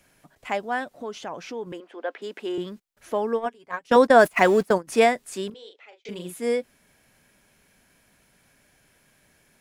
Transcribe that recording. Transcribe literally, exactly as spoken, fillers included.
台湾或少数民族的批评。佛罗里达州的财务总监吉米·派什尼斯